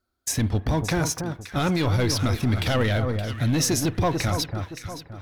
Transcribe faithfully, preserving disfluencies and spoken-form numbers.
Simple Podcast. I'm your host, Matthew Macario, and this is the podcast.